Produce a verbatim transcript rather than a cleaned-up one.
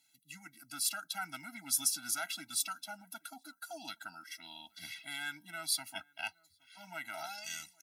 you would the start time the movie was listed as actually the start time of the Coca-Cola commercial, and you know so forth. Oh my God! I,